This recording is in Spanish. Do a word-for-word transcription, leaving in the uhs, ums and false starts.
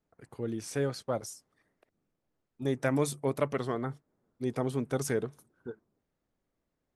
Coliseos, parce. Necesitamos otra persona. Necesitamos un tercero.